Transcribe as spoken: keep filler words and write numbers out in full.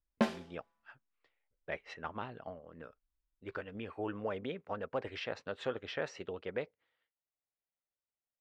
millions. Bien, c'est normal, on a l'économie roule moins bien, puis on n'a pas de richesse. Notre seule richesse, c'est Hydro-Québec.